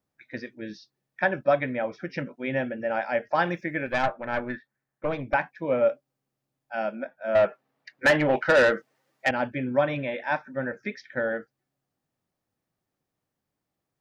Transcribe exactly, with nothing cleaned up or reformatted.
because it was kind of bugging me. I was switching between them, and then I, I finally figured it out when I was going back to a, a, a manual curve, and I'd been running a Afterburner fixed curve